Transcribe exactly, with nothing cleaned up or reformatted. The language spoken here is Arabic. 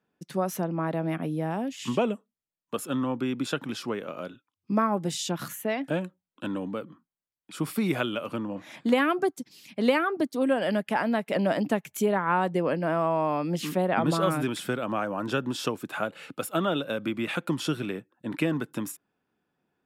تتواصل مع رامي عياش؟ بلا، بس إنه بشكل شوي أقل معه بالشخصي. إيه إنه ب... شو في هلأ غنوة اللي عم بت اللي عم بتقولوا إنه كأنك إنه أنت كتير عادي وإنه مش فارقة معك. مش قصدي مش فارقة معي، وعن جد مش شوفت حال، بس أنا بحكم شغلي إن كان بالتمثيل